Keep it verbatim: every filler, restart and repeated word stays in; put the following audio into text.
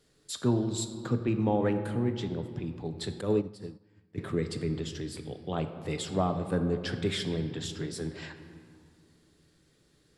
Schools could be more encouraging of people to go into the creative industries like this rather than the traditional industries. And